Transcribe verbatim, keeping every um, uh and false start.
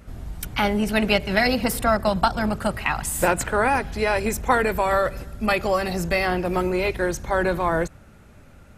And he's going to be at the very historical Butler McCook House. That's correct. Yeah, he's part of our, Michael and his band, Among the Acres, part of our